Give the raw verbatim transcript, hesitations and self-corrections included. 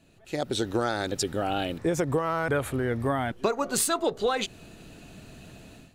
Camp is a grind. It's a grind. It's a grind, definitely a grind. But with the simple play...